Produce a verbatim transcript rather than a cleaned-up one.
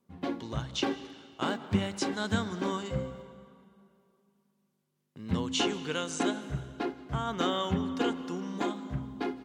Плачет опять надо мной. Ночью гроза, а на утро туман.